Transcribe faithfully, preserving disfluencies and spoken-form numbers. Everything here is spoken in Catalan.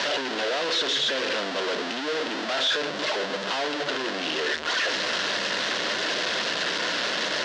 El Nadal s'espera amb alegria i passa com altre dia.